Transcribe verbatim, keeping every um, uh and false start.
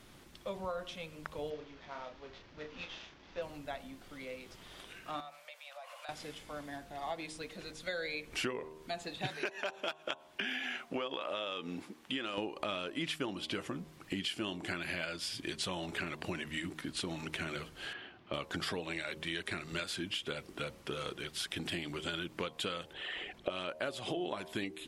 overarching goal you have with, with each film that you create? Um, maybe like a message for America, obviously, because it's very sure. message heavy. Well, um, you know, uh, each film is different. Each film kind of has its own kind of point of view, its own kind of uh, controlling idea, kind of message that that uh, it's contained within it. But uh, uh, as a whole, I think